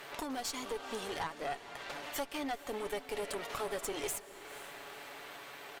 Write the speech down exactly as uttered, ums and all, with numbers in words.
قم شهدت به الأعداء، فكانت مذكرة القادة الإسلاميين